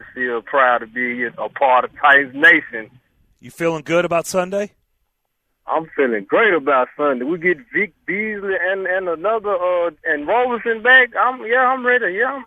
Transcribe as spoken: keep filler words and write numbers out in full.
Still proud to be a part of Titans Nation. You feeling good about Sunday? I'm feeling great about Sunday. We get Vic Beasley and, and another uh, and Roberson back. I'm yeah, I'm ready. Yeah, I'm,